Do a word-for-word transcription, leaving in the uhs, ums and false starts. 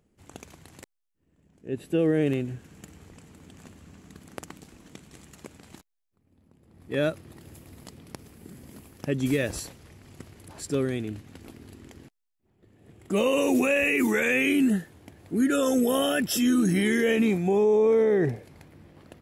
It's still raining. Yep. How'd you guess? Still raining. Go away, rain! We don't want you here anymore!